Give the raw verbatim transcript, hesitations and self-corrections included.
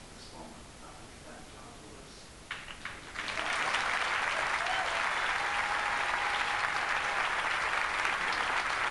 this moment. I'd like to thank John Lewis.